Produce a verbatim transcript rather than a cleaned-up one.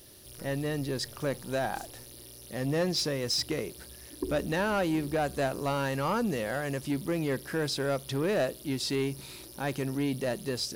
and then just click that, and then say escape. But now you've got that line on there, and if you bring your cursor up to it, you see I can read that distance.